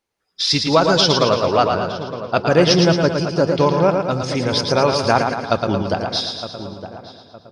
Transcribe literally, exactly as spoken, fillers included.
Situada sobre la teulada, apareix una petita torre amb finestrals d'arc apuntats.